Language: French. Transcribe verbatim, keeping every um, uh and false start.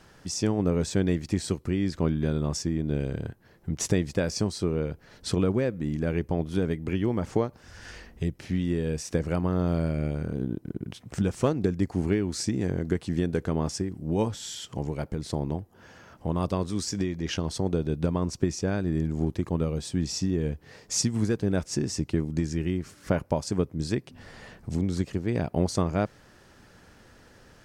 Ici, on a reçu un invité surprise qu'on lui a lancé une, une petite invitation sur, euh, sur le web et il a répondu avec brio, ma foi. Et puis, euh, c'était vraiment euh, le fun de le découvrir aussi. Un gars qui vient de commencer, Woss, on vous rappelle son nom. On a entendu aussi des, des chansons de, de demandes spéciales et des nouveautés qu'on a reçues ici. Euh, si vous êtes un artiste et que vous désirez faire passer votre musique, vous nous écrivez à On s'en rappe